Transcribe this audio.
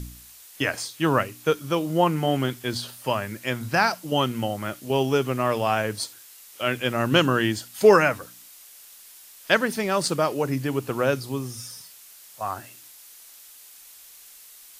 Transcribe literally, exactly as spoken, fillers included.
Yes, you're right. The the one moment is fun, and that one moment will live in our lives, in our memories, forever. Everything else about what he did with the Reds was fine.